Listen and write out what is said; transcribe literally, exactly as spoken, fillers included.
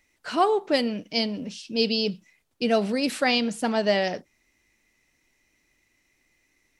cope and, and maybe, you know, reframe some of the